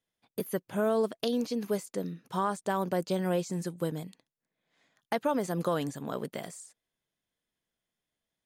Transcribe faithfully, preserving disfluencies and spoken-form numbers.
It's a pearl of ancient wisdom passed down by generations of women. I promise I'm going somewhere with this.